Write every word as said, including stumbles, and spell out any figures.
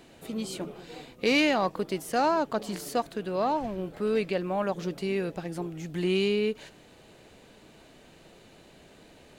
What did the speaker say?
Finition. Et à côté de ça, quand ils sortent dehors, on peut également leur jeter euh, par exemple du blé,